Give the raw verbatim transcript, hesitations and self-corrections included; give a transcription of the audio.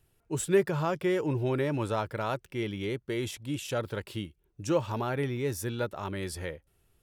اس نے کہا کہ انہوں نے مذاکرات کے لیے پیشگی شرط رکھی جو ہمارے لیے ذلت آمیز ہے۔